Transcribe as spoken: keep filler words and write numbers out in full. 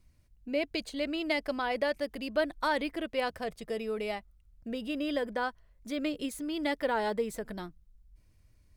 में पिछले म्हीनै कमाए दा तकरीबन हर इक रपेआ खर्च करी ओड़ेआ ऐ। मिगी निं लगदा जे में इस म्हीनै कराया देई सकनां।